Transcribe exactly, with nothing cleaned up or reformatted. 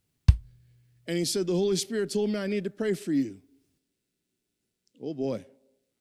And he said, the Holy Spirit told me I need to pray for you. Oh boy.